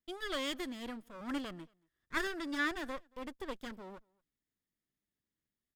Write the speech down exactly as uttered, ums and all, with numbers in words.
നിങ്ങൾ ഏത് നേരം ഫോണിൽ തന്നെ. അതുകൊണ്ട് ഞാനത് എടുത്തു വെക്കാൻ പോവുക.